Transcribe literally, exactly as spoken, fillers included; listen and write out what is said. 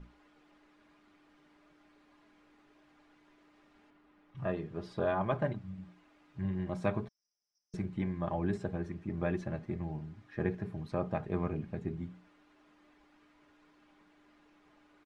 ايوه بس عامة يعني. مم، بس انا كنت ريسنج تيم او لسه في ريسنج تيم بقالي سنتين، وشاركت في المسابقة بتاعت ايفر اللي فاتت دي.